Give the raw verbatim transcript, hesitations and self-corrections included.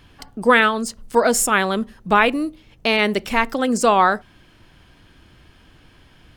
grounds for asylum. Biden and the cackling czar